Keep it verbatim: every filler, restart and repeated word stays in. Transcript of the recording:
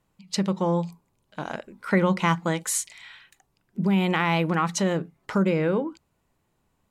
typical uh, cradle Catholics. When I went off to Purdue,